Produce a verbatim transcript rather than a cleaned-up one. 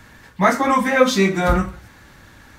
Mas quando vê eu chegando,